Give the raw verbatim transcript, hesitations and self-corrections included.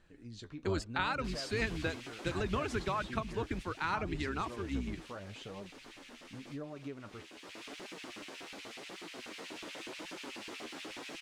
These are people it was Adam's sin that, that like, notice that God comes looking for Adam here, not for Eve. Fresh, so you're only giving up.